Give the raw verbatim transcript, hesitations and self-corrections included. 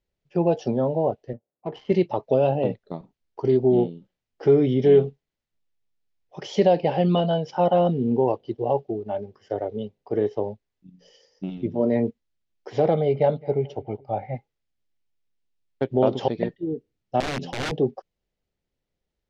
표가 중요한 것 같아. 확실히 바꿔야 해. 그러니까, 그리고 음, 그 일을 음, 확실하게 할 만한 사람인 것 같기도 하고, 나는 그 사람이. 그래서 음. 이번엔 그 사람에게 한 표를 줘볼까 해. 뭐, 나도 되게, 전에도, 나는 음, 전에도